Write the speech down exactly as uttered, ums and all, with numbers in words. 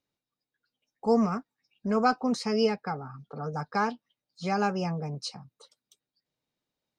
Coma no va aconseguir acabar, però el Dakar ja l'havia enganxat.